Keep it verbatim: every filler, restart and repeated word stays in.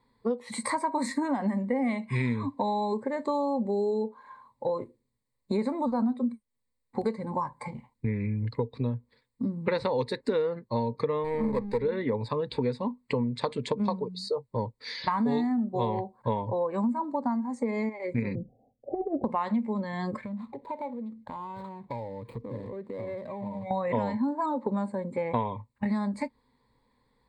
그걸 굳이 찾아보지는 않는데 음. 어 그래도 뭐 어 예전보다는 좀 보게 되는 것 같아. 음 그렇구나. 음. 그래서 어쨌든 어 그런 음. 것들을 영상을 통해서 좀 자주 접하고 음. 있어. 어. 나는 뭐 어, 어. 어 영상보단 사실 음. 좀 책을 더 많이 보는 그런 학습하다 보니까 어, 좋네. 어, 이제 어, 어, 어, 이런 어. 현상을 보면서 이제 어. 관련 책